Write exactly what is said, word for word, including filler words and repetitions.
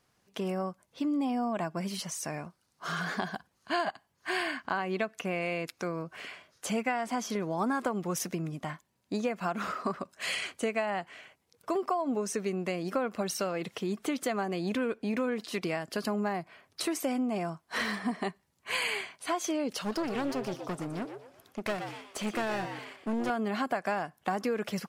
게요, 힘내요 라고 해주셨어요. 아, 이렇게 또 제가 사실 원하던 모습입니다. 이게 바로 제가 꿈꿔온 모습인데 이걸 벌써 이렇게 이틀째 만에 이룰, 이룰 줄이야. 저 정말 출세했네요. 사실 저도 이런 적이 있거든요. 그러니까 제가 운전을 하다가 라디오를 계속